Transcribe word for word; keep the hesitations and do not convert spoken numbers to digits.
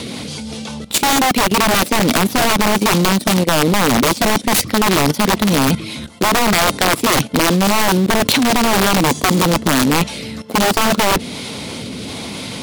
추모 백 일을 맞은 에스알아버니지 연방총회가 오늘 내셔널 프레스클럽 연설을 통해 올해 말까지 남녀 인구 평등을 위한 목표를 포함해 공정